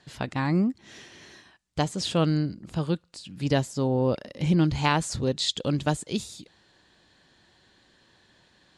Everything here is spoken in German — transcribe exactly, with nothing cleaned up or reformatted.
vergangen. Das ist schon verrückt, wie das so hin und her switcht. Und was ich